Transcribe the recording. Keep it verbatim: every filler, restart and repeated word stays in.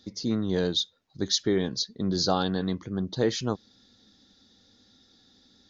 eighteen years of experience in design and implementation of